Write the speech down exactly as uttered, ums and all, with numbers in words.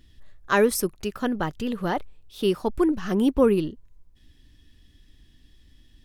আৰু চুক্তিখন বাতিল হোৱাত সেই সপোন ভাঙি পৰিল।